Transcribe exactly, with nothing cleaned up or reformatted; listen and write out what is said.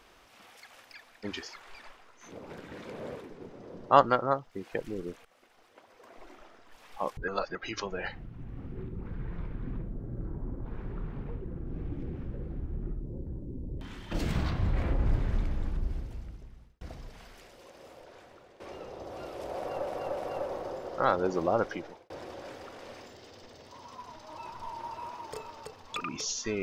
And just... Oh, no, no, he kept moving. Oh, they left their people there. Ah, there's a lot of people. Let me see.